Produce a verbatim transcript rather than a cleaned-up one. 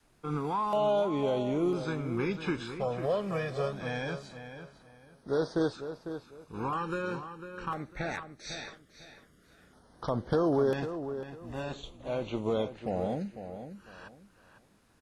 Why we are using matrix for one reason is this is rather compact compared with this algebraic form.